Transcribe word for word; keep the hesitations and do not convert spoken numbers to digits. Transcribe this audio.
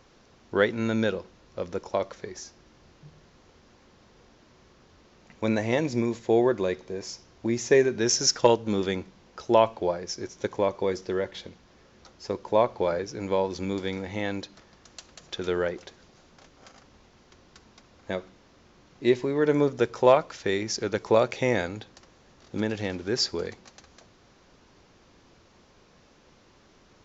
right in the middle of the clock face. When the hands move forward like this, we say that this is called moving clockwise. It's the clockwise direction. So clockwise involves moving the hand to the right. Now, if we were to move the clock face, or the clock hand, the minute hand this way,